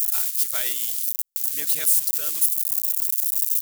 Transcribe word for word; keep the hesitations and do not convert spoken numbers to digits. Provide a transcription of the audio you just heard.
que vai meio que refutando